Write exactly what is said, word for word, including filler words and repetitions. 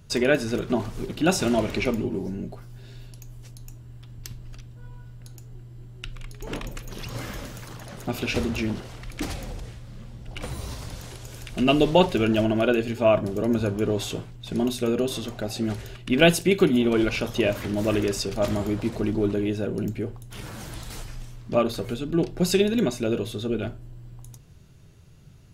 Segherese se lo... No, Killaster no, perché c'ha Lulu comunque. Ha flashato Jhin. Andando bot prendiamo una marea di free farm, però mi serve rosso. Se mi hanno stilato rosso so cazzi mio. I Price piccoli li voglio lasciare T F, in modo tale che si farma quei piccoli gold che gli servono in più. Varus ha preso blu. Può essere che niente lì ma stilato rosso, sapete?